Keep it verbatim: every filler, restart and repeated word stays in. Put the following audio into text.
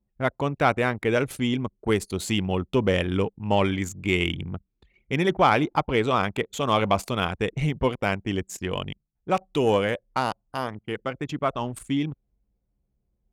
raccontate anche dal film, questo sì molto bello, Molly's Game, e nelle quali ha preso anche sonore bastonate e importanti lezioni. L'attore ha anche partecipato a un film